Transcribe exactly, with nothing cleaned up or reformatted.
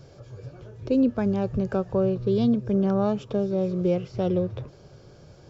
ты непонятный какой то я не поняла что за сбер салют